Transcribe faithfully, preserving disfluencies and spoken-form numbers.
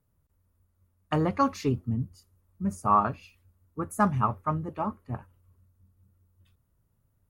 A little treatment, massage, with some help from the doctor.